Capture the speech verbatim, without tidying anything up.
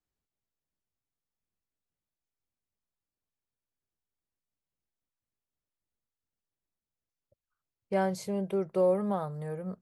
Yani şimdi dur, doğru mu anlıyorum?